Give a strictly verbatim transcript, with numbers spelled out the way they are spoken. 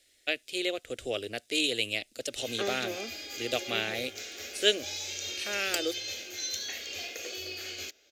ที่เรียกว่าถั่วๆหรือนัตตี้อะไรเงี้ยก็จะพอมีบ้างหรือดอกไม้ซึ่งถ้ารู้